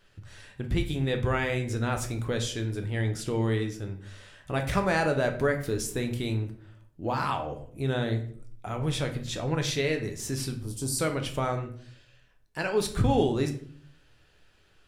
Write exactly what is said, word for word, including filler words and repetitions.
and picking their brains and asking questions and hearing stories. And, and I come out of that breakfast thinking, wow, you know, I wish I could, sh- I want to share this. This was just so much fun. And it was cool. These